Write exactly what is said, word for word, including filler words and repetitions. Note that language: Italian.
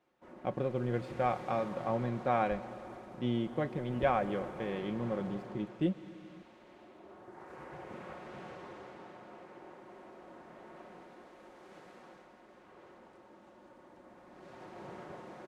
ha portato l'università ad aumentare di qualche migliaio eh, il numero di iscritti.